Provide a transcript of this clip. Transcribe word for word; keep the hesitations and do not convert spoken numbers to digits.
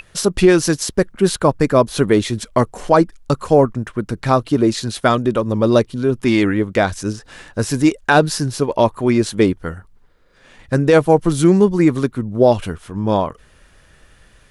It appears that spectroscopic observations are quite accordant with the calculations founded on the molecular theory of gases as to the absence of aqueous vapor, and therefore presumably of liquid water from Mars.